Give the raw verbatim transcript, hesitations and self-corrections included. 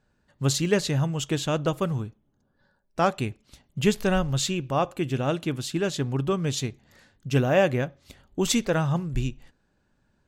وسیلے سے ہم اس کے ساتھ دفن ہوئے، تاکہ جس طرح مسیح باپ کے جلال کے وسیلہ سے مردوں میں سے جلایا گیا، اسی طرح ہم بھی